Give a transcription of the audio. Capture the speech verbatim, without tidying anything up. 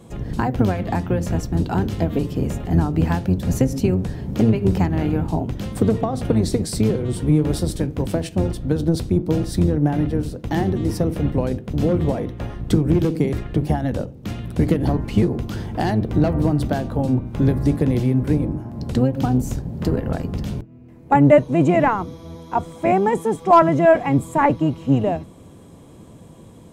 I provide accurate assessment on every case, and I'll be happy to assist you in making Canada your home. For the past twenty-six years, we have assisted professionals, business people, senior managers, and the self-employed worldwide to relocate to Canada. We can help you and loved ones back home live the Canadian dream. Do it once, do it right. Pandit Vijay Ram, a famous astrologer and psychic healer.